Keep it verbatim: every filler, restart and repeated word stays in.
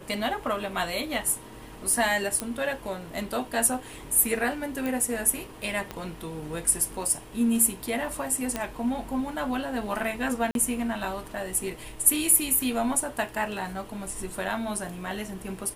que no era problema de ellas. O sea, el asunto era con, en todo caso, si realmente hubiera sido así, era con tu ex esposa. Y ni siquiera fue así, o sea, como, como una bola de borregas van y siguen a la otra a decir, sí, sí, sí, vamos a atacarla, ¿no? Como si fuéramos animales en tiempos